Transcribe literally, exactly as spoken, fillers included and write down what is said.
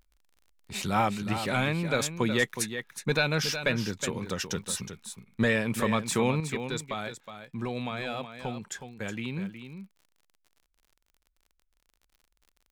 Ich lade dich ein, das Projekt mit einer Spende zu unterstützen. Mehr Informationen gibt es bei blomeyer punkt berlin.